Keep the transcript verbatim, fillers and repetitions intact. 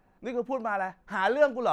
นี่ก็พูดมาอะไรหาเรื่องกูเหรอ